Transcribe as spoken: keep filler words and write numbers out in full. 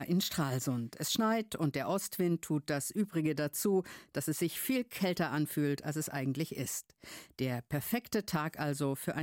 in Stralsund. Es schneit und der Ostwind tut das Übrige dazu, dass es sich viel kälter anfühlt, als es eigentlich ist. Der perfekte Tag also für ein